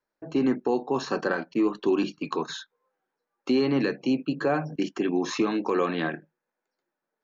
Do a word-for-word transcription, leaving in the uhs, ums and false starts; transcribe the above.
Tiene pocos atractivos turísticos, tiene la típica distribución colonial.